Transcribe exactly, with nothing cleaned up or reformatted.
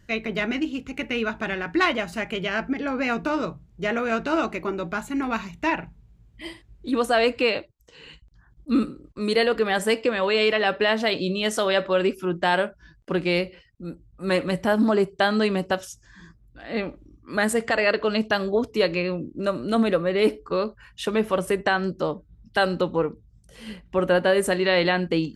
Que, que ya me dijiste que te ibas para la playa, o sea que ya me lo veo todo, ya lo veo todo, que cuando pase no vas a estar. Y vos sabés que, mm, mira lo que me hace, que me voy a ir a la playa y ni eso voy a poder disfrutar porque mm, me, me estás molestando y me estás, eh, me haces cargar con esta angustia que no, no me lo merezco. Yo me esforcé tanto, tanto por, por tratar de salir adelante y,